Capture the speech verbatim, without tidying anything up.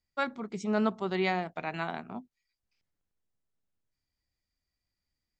porque si no, no podría para nada, ¿no?